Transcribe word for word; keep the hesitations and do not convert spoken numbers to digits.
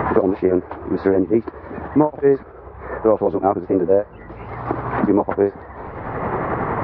I've got on the sheet and the syringe heat. More poppies. They're all frozen up now because it's into there. A few more poppies.